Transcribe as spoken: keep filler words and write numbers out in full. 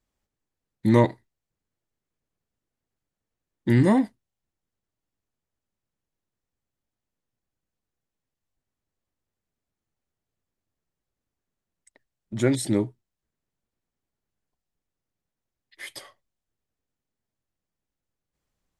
Non, non, Jon Snow. Putain.